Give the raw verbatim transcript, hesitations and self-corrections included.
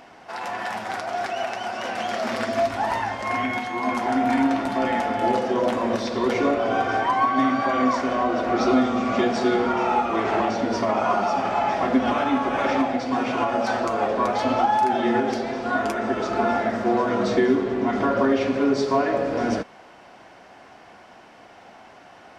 Scotia. My main fighting style is Brazilian Jiu-Jitsu with Western style boxing. I've been fighting professional mixed martial arts for approximately three years. My record is currently four and two. My preparation for this fight has